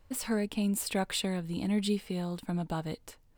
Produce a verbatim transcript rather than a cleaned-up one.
This hurricane structure of the energy field from above it,